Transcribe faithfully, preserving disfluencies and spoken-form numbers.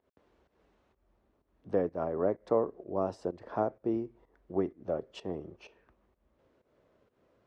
The director wasn't happy with the change.